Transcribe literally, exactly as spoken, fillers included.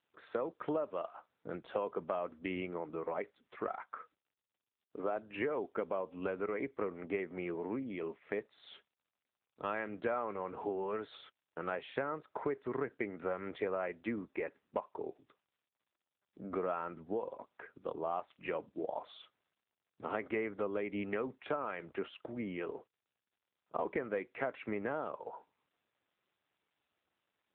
so clever and talk about being on the right track. That joke about Leather Apron gave me real fits. I am down on whores, and I shan't quit ripping them till I do get buckled. Grand work, the last job was. I gave the lady no time to squeal. How can they catch me now?